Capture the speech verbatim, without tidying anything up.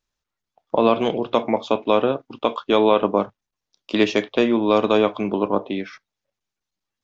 Аларның уртак максатлары, уртак хыяллары бар, киләчәктә юллары да якын булырга тиеш.